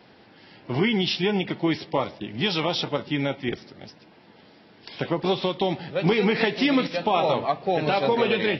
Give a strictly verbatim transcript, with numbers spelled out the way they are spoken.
Вы не член никакой из партий. Где же ваша партийная ответственность? Так вопрос о том, мы, мы хотим экспатов. О ком, о ком это о ком идет речь?